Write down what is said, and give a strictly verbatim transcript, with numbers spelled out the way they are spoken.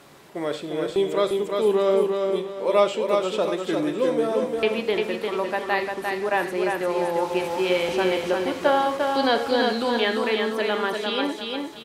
cum și infrastructură, orașul tot așa de când lumea. Evident, pentru locatari, cu siguranță este o chestie neplăcută, până când lumea nu renunță la mașini.